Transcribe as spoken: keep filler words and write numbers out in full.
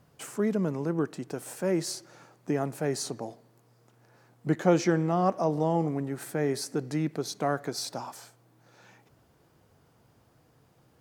freedom and liberty to face the unfaceable. Because you're not alone when you face the deepest, darkest stuff.